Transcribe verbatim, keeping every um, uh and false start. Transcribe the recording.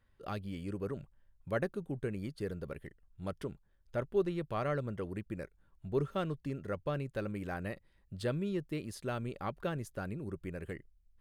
ஆகிய இருவரும் வடக்கு கூட்டணியைச் சேர்ந்தவர்கள் மற்றும் தற்போதைய பாராளுமன்ற உறுப்பினர் புர்ஹானுத்தீன் ரப்பானி தலைமையிலான ஜம்மியத்தே இஸ்லாமி ஆப்கானிஸ்தானின் உறுப்பினர்கள்.